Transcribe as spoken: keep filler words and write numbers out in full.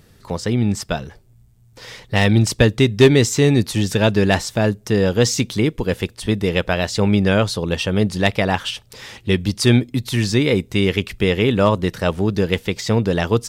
Conseil municipal. La municipalité de Messine utilisera de l'asphalte recyclé pour effectuer des réparations mineures sur le chemin du lac à l'Arche. Le bitume utilisé a été récupéré lors des travaux de réfection de la route